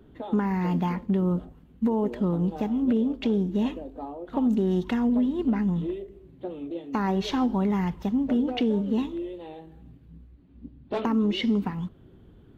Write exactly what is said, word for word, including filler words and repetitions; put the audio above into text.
mà đạt được vô thượng chánh biến tri giác, không gì cao quý bằng. Tại sao gọi là chánh biến tri giác? Tâm sinh vặn,